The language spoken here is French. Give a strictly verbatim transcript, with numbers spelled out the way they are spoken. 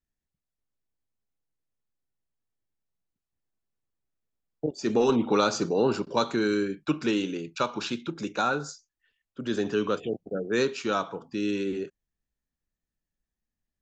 C'est bon, Nicolas, c'est bon. Je crois que toutes les, les- tu as coché toutes les cases, toutes les interrogations que tu avais, tu as apporté